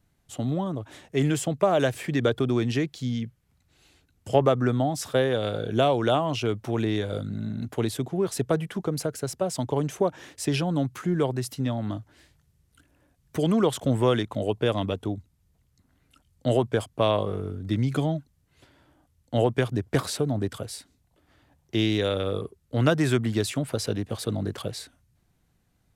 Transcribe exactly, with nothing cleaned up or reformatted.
sont moindres. Et ils ne sont pas à l'affût des bateaux d'O N G qui, probablement, seraient euh, là au large pour les, euh, pour les secourir. Ce n'est pas du tout comme ça que ça se passe. Encore une fois, ces gens n'ont plus leur destinée en main. Pour nous, lorsqu'on vole et qu'on repère un bateau, on ne repère pas euh, des migrants, on repère des personnes en détresse. Et euh, on a des obligations face à des personnes en détresse.